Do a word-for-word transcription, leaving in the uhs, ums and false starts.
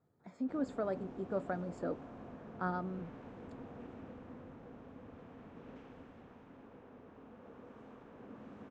I think it was for like an eco-friendly soap. Um,